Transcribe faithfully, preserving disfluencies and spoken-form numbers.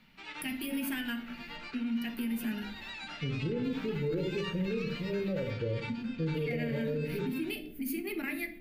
Kati Risalah. Hmm, Kati Risalah. Iya, di sini di sini banyak